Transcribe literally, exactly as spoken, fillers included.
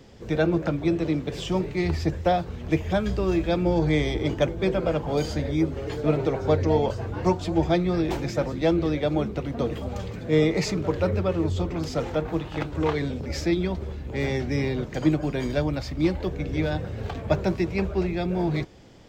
Enterarnos también de la inversión que se está dejando, digamos, eh, en carpeta para poder seguir durante los cuatro próximos años de, desarrollando, digamos, el territorio. Eh, es importante para nosotros resaltar, por ejemplo, el diseño eh, del camino Puranilago Nacimiento, que lleva bastante tiempo, digamos,